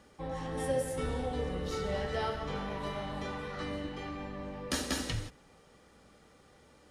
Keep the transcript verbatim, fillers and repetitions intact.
заснули вже давно.